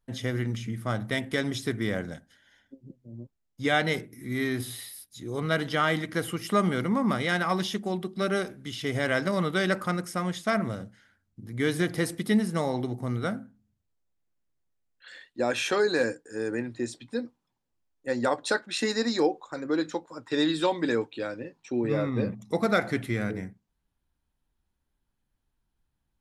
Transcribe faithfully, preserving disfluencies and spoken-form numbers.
çevrilmiş bir ifade. Denk gelmiştir bir yerde. Hı hı. Yani e, onları cahillikle suçlamıyorum ama yani alışık oldukları bir şey herhalde. Onu da öyle kanıksamışlar mı? Gözler tespitiniz ne oldu bu konuda? Ya şöyle, e, benim tespitim, yani yapacak bir şeyleri yok. Hani böyle çok televizyon bile yok yani çoğu yerde. Hmm, o kadar kötü yani.